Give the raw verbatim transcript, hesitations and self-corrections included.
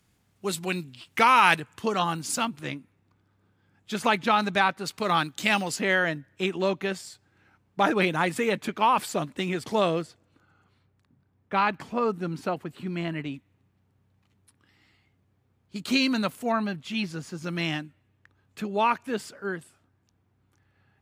was when God put on something. Just like John the Baptist put on camel's hair and ate locusts. By the way, and Isaiah took off something, his clothes. God clothed himself with humanity. He came in the form of Jesus as a man to walk this earth.